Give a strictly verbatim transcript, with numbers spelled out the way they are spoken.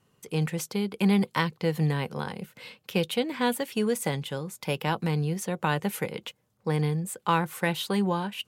Interested in an active nightlife. Kitchen has a few essentials. Takeout menus are by the fridge. Linens are freshly washed.